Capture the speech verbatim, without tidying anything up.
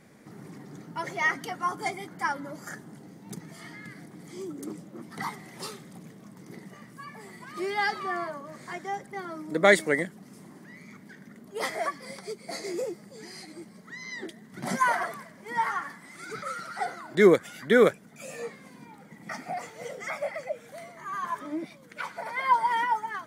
Ach ja, ik heb altijd het touw nog. You don't know. I don't know. Erbij springen? Ja. Ja. Ja. Duwen, duwen.